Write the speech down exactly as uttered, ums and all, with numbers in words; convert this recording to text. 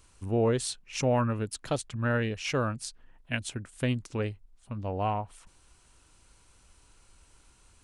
The voice, shorn of its customary assurance, answered faintly from the loft.